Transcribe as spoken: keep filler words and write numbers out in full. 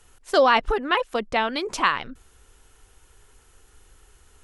So I put my foot down in time.